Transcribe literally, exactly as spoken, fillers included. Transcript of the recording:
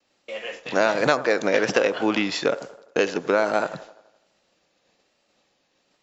Nah, kenapa kan arrested by police lah? That's the blah.